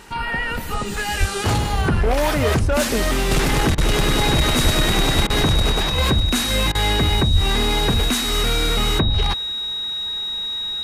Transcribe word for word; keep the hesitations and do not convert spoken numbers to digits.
forty and thirty.